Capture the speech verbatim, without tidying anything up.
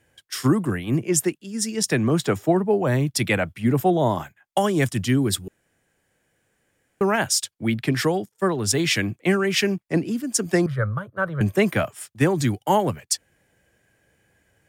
TruGreen is the easiest and most affordable way to get a beautiful lawn. All you have to do is the rest. Weed control, fertilization, aeration, and even some things you might not even think of. They'll do all of it.